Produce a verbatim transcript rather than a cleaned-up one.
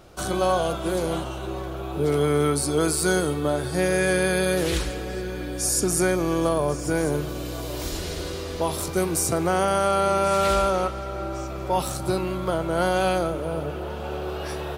Öz özüme hey sızılladım. Baktım sana, baktın bana.